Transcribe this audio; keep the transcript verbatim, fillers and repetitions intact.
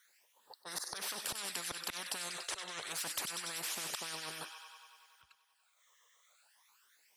A special kind of a dead-end killer is a termination villain.